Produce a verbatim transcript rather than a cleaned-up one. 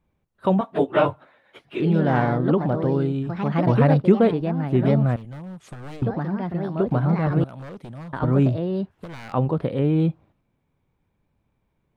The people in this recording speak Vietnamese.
Không bắt buộc đâu. Kiểu như là lúc mà tôi hồi hai năm, hai năm trước đấy, thì game này, game này nó free. Lúc mà hắn ra phiên bản mới, lúc mà hắn ra phiên bản mới thì nó free. Ông có thể